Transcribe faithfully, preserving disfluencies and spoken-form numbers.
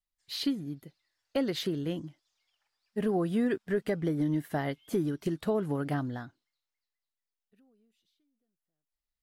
kid eller killing. Rådjur brukar bli ungefär tio till tolv år gamla.